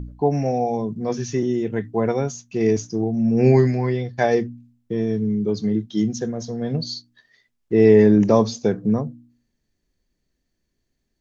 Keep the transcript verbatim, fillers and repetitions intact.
como, no sé si recuerdas que estuvo muy, muy en hype en dos mil quince más o menos, el dubstep, ¿no?